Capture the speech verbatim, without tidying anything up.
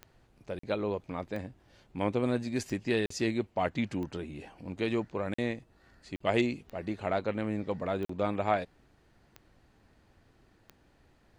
तरीका लोग अपनाते हैं। ममता बनर्जी की स्थिति ऐसी है कि पार्टी टूट रही है। उनके जो पुराने सिपाही पार्टी खड़ा करने में जिनका बड़ा योगदान रहा है,